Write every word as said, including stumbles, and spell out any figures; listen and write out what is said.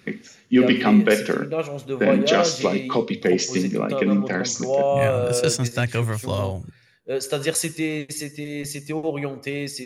You become better than just like copy pasting like an entire snippet. Yeah, this isn't Stack Overflow. C'est-à-dire c'était c'était c'était orienté.